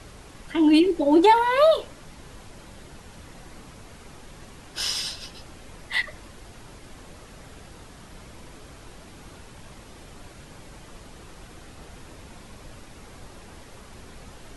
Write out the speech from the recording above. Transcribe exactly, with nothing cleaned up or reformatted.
Thằng người yêu cũ chứ ai.